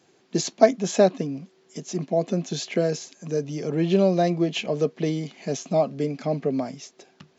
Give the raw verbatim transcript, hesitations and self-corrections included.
Despite the setting, it's important to stress that the original language of the play has not been compromised.